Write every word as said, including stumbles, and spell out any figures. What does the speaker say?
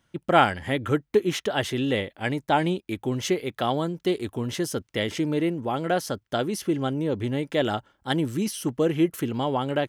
प्राण हे घट्ट इश्ट आशिल्ले आनी तांणी एकुणशे एकावन ते एकुणशे सत्त्यांयशीं मेरेन वांगडा सत्तावीस फिल्मांनी अभिनय केला आनी वीस सुपर हिट फिल्मां वांगडा